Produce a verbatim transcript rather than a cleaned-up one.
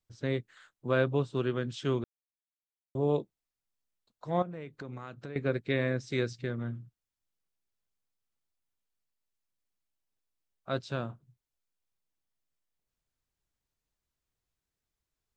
जैसे वैभव सूर्यवंशी हो गए, वो कौन है, एक म्हात्रे करके है सीएसके में। अच्छा।